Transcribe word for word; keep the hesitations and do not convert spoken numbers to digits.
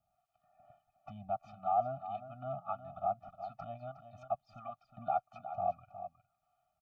die nationale Ebene an den Rand zu drängen, ist absolut inakzeptabel.